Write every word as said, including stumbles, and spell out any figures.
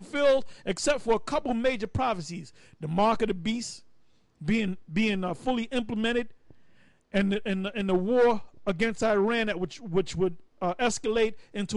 fulfilled except for a couple major prophecies: the mark of the beast being being uh, fully implemented, and the, and the, and the war against Iran, that which which would uh, escalate into